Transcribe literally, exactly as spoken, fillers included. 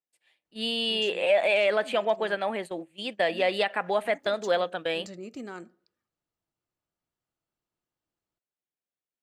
E entendi. e ela tinha alguma coisa não resolvida, e aí acabou afetando ela também.